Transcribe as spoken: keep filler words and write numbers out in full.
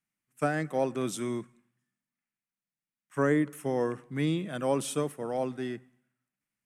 thank all those who prayed for me and also for all the